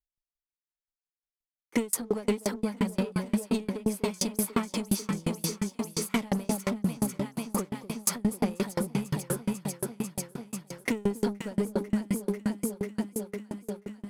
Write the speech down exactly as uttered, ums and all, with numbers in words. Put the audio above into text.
그 성곽을 성략함에 일백사십사 규비신 사람의 삶에 곧 천사의 정이죠. 그 성곽은